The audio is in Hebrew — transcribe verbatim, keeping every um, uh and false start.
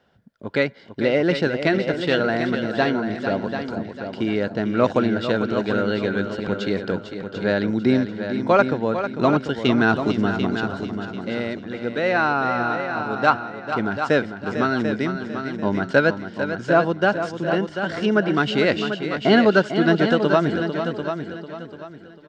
אוקיי? לאלה שזה כן מתאפשר להם, אני עדיין ממליץ לעבוד בתחום, כי אתם לא יכולים לשבת רגל על רגל ולצפות שיהיה טוב. והלימודים, עם כל הכבוד, לא מצריכים מאה אחוז מהזמן שלכם. לגבי העבודה כמעצב בזמן הלימודים, או מעצבת, זה עבודת סטודנט הכי מדהימה שיש. אין עבודת סטודנט יותר טובה מזה.